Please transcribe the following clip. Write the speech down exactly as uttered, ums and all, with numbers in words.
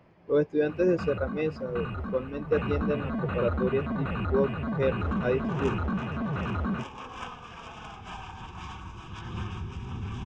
Los estudiantes de Serra Mesa usualmente atienden la preparatoria Steve Walker High School.